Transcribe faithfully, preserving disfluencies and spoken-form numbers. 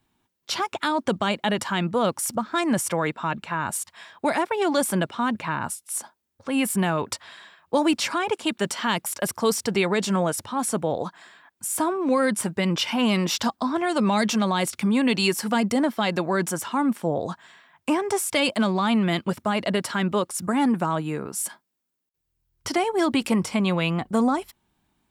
Check out the Bite at a Time Books Behind the Story podcast, wherever you listen to podcasts. Please note, while we try to keep the text as close to the original as possible, some words have been changed to honor the marginalized communities who've identified the words as harmful, and to stay in alignment with Bite at a Time Books' brand values. Today we'll be continuing the life